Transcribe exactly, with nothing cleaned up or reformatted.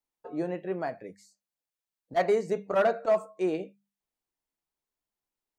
unitary matrix. That is the product of A